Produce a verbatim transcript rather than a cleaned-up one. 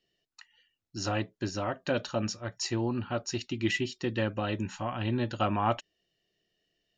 Seit besagter Transaktion hat sich die Geschichte der beiden Vereine dramatisch.